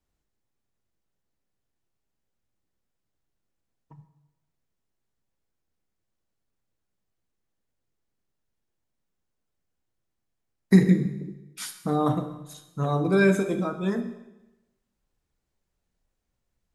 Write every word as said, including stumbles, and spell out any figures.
हाँ हाँ, मतलब ऐसे दिखाते हैं।